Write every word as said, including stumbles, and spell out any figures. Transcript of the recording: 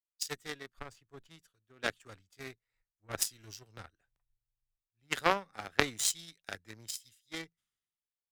C'étaient les principaux titres de l'actualité. Voici le journal. L'Iran a réussi à démystifier